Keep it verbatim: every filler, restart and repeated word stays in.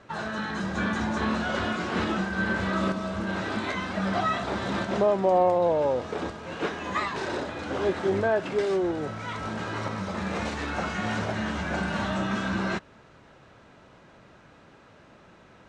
Momo! Mister Matthew!